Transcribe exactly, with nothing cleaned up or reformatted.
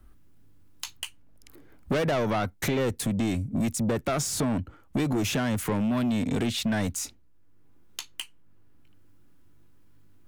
weather over clear today with better sun wey go shine from morning reach night.